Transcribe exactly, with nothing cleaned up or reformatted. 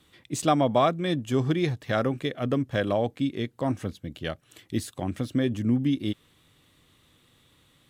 इस्लामाबाद में जोहरी हथियारों के अदम फैलाव की एक कॉन्फ्रेंस में किया। इस कॉन्फ्रेंस में जनूबी